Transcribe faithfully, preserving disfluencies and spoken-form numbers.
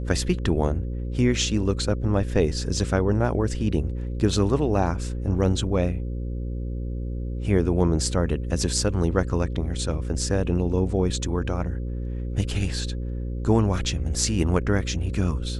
If I speak to one, he or she looks up in my face as if I were not worth heeding, gives a little laugh, and runs away. Here the woman started, as if suddenly recollecting herself, and said in a low voice to her daughter, "Make haste. Go and watch him and see in what direction he goes."